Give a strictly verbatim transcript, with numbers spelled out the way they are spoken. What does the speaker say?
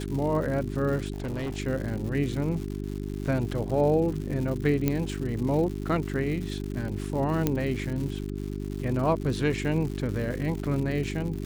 more adverse to nature and reason than to hold in obedience remote countries and foreign nations in opposition to their inclination